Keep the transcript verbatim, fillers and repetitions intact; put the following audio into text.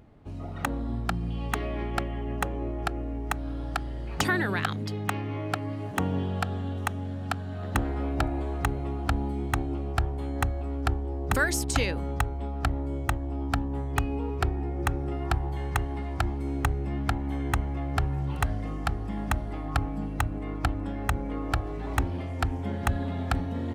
Turnaround. Verse two.